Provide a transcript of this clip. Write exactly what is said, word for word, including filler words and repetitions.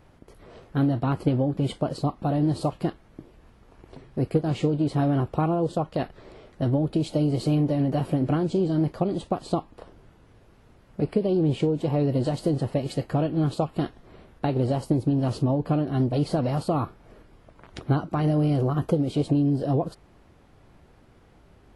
and the battery voltage splits up around the circuit. We could have showed you how in a parallel circuit the voltage stays the same down the different branches and the current splits up. We could have even showed you how the resistance affects the current in a circuit. Big resistance means a small current and vice versa. That, by the way, is Latin, which just means it works